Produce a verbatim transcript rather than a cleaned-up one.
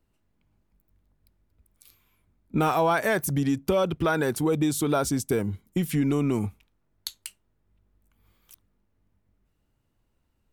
Na our Earth be the third planet wey dey solar system, if you no know.